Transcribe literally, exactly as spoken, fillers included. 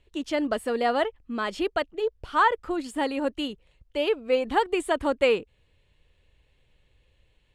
Kitchen बसवल्यावर माझी पत्नी फार खुश झाली होती. ते वेधक दिसत होते!